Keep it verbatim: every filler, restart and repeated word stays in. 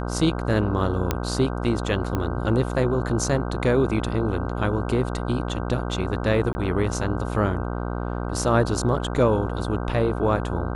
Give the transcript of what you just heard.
Seek then, my lord, seek these gentlemen, and if they will consent to go with you to England, I will give to each a duchy the day that we reascend the throne, besides as much gold as would pave Whitehall.